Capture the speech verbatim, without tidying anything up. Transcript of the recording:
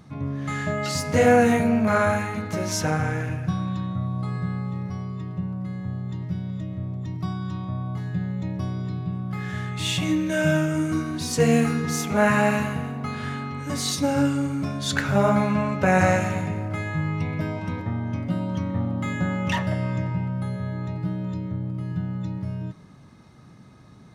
Stilling my desire. She knows it's mad. The snow's come back.